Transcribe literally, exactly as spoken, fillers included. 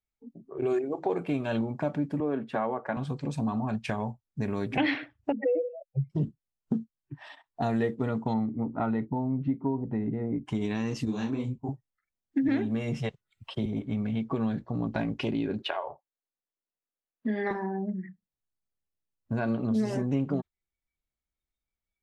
Lo digo porque en algún capítulo del Chavo, acá nosotros amamos al Chavo del Ocho. Ok. Hablé, bueno, con, hablé con un chico de- que era de Ciudad de México y él Ujú. me decía que en México no es como tan querido el Chavo. No, O sea, no, no se no. sienten como